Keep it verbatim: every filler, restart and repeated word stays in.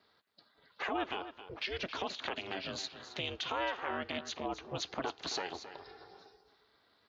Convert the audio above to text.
However, due to cost-cutting measures, the entire Harrogate squad was put up for sale.